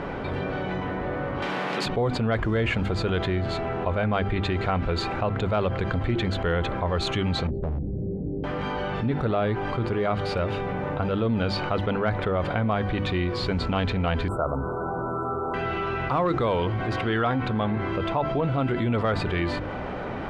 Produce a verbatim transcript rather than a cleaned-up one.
The sports and recreation facilities of M I P T campus help develop the competing spirit of our students. Nikolai Kudryavtsev, an alumnus, has been rector of M I P T since nineteen ninety-seven. Our goal is to be ranked among the top one hundred universities